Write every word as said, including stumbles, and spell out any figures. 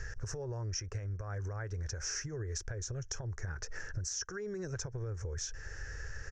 Before long she came by riding at a furious pace on a tomcat and screaming at the top of her voice.